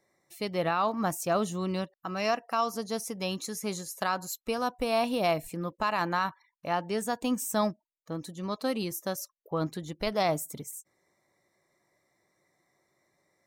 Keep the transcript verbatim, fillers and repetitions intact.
Federal Maciel Júnior, a maior causa de acidentes registrados pela P R F no Paraná é a desatenção, tanto de motoristas quanto de pedestres.